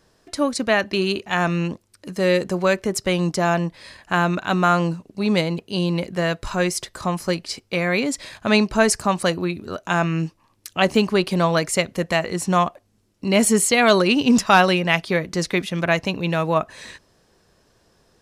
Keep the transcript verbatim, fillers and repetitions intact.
Talked about the um, the the work that's being done um, among women in the post-conflict areas. I mean, post-conflict, we um, I think we can all accept that that is not necessarily entirely an accurate description, but I think we know what